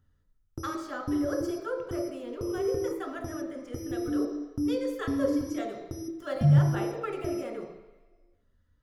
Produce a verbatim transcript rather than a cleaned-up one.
ఆ షాపులో చెక్అవుట్ ప్రక్రియను మరింత సమర్థవంతం చేసినప్పుడు నేను సంతోషించాను, త్వరగా బయటపడగలిగాను.